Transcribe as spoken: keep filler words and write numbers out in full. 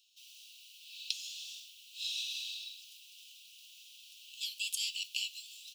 อยากดีใจแบบแกบ้าง